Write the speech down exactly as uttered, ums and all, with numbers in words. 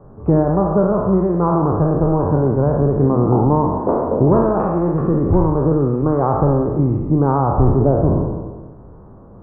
كمصدر رسمي للمعلومة خلينا نسموها خلينا إجراءات ولكن مالوروزمون ولا واحد يهز التليفون ومازالوا الجماعة في الاجتماعات في انتظار